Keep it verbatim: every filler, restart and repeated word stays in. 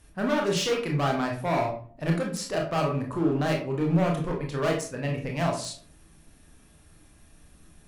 I'm rather shaken by my fall, and a good step out in the cool night will do more to put me to rights than anything else.